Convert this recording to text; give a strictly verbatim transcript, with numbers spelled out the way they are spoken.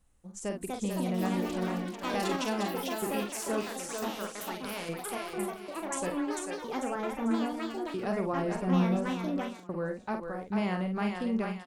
said the king in an undertone, that a giant should eat soap and supper every day. The otherwise than the otherwise than the upward, upright man in my kingdom.